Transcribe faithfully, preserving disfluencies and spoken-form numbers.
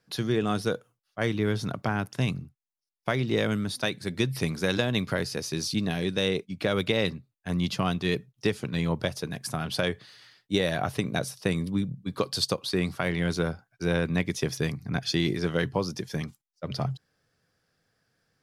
to realize that failure isn't a bad thing. Failure and mistakes are good things. They're learning processes. You know, they you go again and you try and do it differently or better next time. So, yeah, I think that's the thing. We, we've got to stop seeing failure as a, as a negative thing, and actually is a very positive thing sometimes.